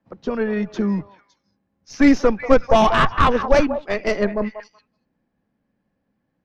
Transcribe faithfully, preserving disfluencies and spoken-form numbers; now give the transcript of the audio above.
opportunity to see some football. I, I was waiting, and, and my,